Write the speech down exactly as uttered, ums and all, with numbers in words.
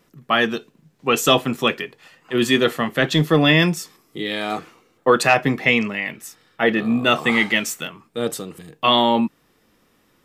by the was self-inflicted. It was either from fetching for lands, yeah, or tapping pain lands. I did uh, nothing against them. That's unfair. Um,